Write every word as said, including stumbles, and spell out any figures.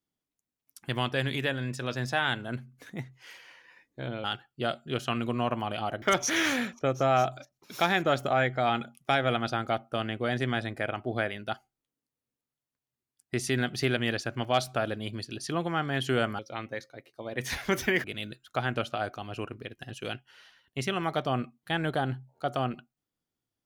Ja mä oon tehnyt itselleni sellaisen säännön, ja jos on niin kuin normaali arki. tota, kahdentoista aikaan päivällä mä saan katsoa niin kuin ensimmäisen kerran puhelinta. Siis sillä, sillä mielessä, että mä vastailen ihmisille. Silloin kun mä menen syömään, anteeksi kaikki kaverit, niin kahdentoista aikaa mä suurin piirtein syön. Niin silloin mä katon kännykän, katon